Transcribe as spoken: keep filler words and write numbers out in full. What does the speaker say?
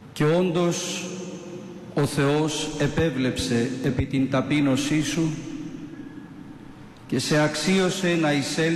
Και όντως ο Θεός επέβλεψε επί την ταπείνωσή σου και σε αξίωσε να εισέλθει